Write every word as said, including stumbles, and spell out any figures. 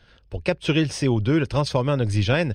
pour capturer le C O deux, le transformer en oxygène.